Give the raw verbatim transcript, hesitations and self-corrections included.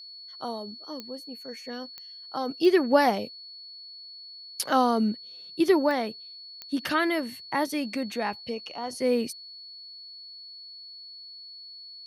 Um, oh, wasn't he first round? Um, either way, um, either way, he kind of as a good draft pick, as a